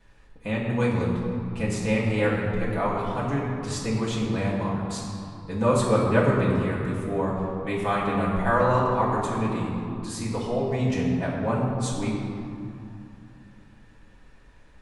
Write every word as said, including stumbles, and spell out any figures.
and New England can stand here and pick out a hundred distinguishing landmarks, and those who have never been here before may find an unparalleled opportunity to see the whole region at one sweep.